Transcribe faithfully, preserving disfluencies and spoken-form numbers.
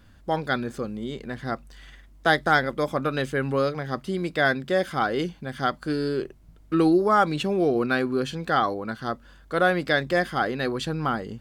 ป้องกันในส่วนนี้นะครับแตกต่างกับตัวของ ดอท เน็ต Framework นะครับที่มีการแก้ไขนะครับคือรู้ว่ามีช่องโหว่ในเวอร์ชันเก่านะครับก็ได้มีการแก้ไขในเวอร์ชันใหม่